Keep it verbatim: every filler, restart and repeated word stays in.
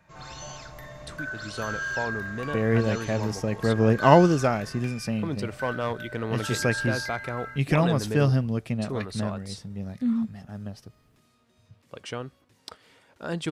Tweet the design at final minute. Barry, like, have this like revelation. All with his eyes. He doesn't say anything. Coming to the front now. You're gonna want to get your stairs back out. You can almost feel him looking at like memories and be like, "Oh man, I messed up." Like Sean. And